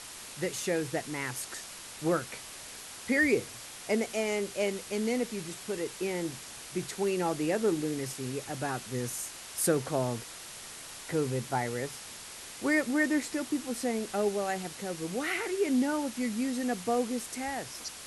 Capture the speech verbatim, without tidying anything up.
that shows that masks work, period. And, and, and, and then if you just put it in between all the other lunacy about this so-called COVID virus, where, where there's still people saying, oh, well, I have COVID. Well, how do you know if you're using a bogus test?